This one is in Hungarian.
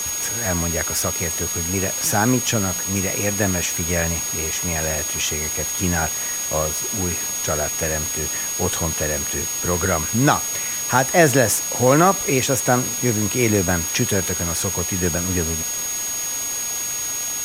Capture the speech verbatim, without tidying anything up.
elmondják a szakértők, hogy mire számítsanak, mire érdemes figyelni, és milyen lehetőségeket kínál az új családteremtő, otthonteremtő program. Na, hát ez lesz holnap, és aztán jövünk élőben csütörtökön a szokott időben ugyanúgy